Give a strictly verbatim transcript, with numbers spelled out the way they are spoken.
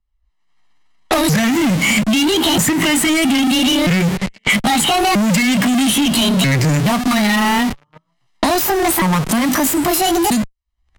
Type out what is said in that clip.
Ozan, beni kesin kasaya gönderiyor. Başka ne? Hocayı konuşurken gördüm. Yapma ya. Olsun mesela, Kasımpaşa'ya gidelim.